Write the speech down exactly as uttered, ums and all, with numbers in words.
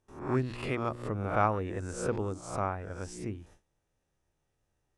Wind came up from the valley in the sibilant sigh of a sea.